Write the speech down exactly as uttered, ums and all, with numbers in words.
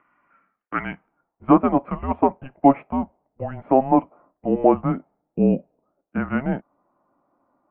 Hani zaten hatırlıyorsan ilk başta bu insanlar normalde o evreni